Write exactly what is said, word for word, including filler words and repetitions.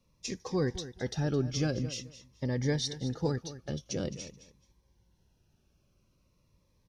To court are titled judge and are dressed in court as judge.